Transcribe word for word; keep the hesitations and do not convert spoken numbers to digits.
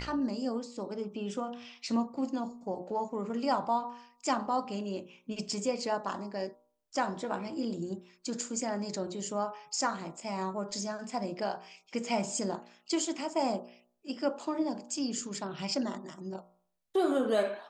它没有所谓的，比如说什么固定的火锅或者说料包、酱包给你，你直接只要把那个酱汁往上一淋，就出现了那种就是说上海菜啊或者浙江菜的一个一个菜系了。就是它在一个烹饪的技术上还是蛮难的。对对对，